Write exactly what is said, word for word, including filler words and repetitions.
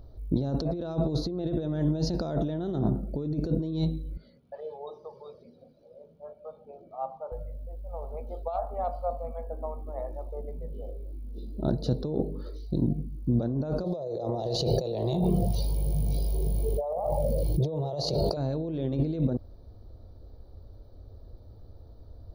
या तो फिर आप उसी मेरे पेमेंट में से काट लेना ना, कोई दिक्कत नहीं है। अरे वो तो कोई दिक्कत नहीं है सर, पर आपका रजिस्ट्रेशन होने के बाद ही आपका पेमेंट अकाउंट में है ना, पहले कैसे आएगा? अच्छा तो बंदा कब आएगा हमारे सिक्का लेने? जो हमारा सिक्का है वो लेने के लिए बंदा